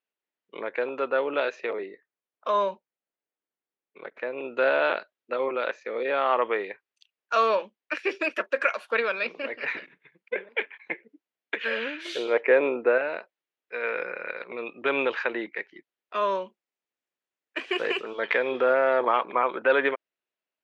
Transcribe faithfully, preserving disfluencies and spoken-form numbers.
المكان ده دولة آسيوية. آه. المكان ده دولة آسيوية عربية. آه. أنت بتقرأ أفكاري والّا إيه؟ المكان المكان ده آآ من ضمن الخليج أكيد. آه. طيب المكان ده مع مع الدولة دي